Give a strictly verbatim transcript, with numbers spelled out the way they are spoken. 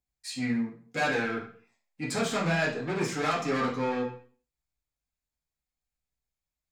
you better. You touched on that really throughout the article.